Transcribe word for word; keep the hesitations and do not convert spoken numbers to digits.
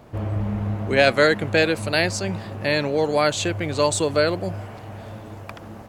We have very competitive financing, and worldwide shipping is also available.